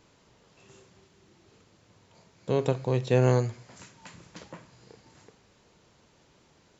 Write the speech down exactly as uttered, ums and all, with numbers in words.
кто такой тиран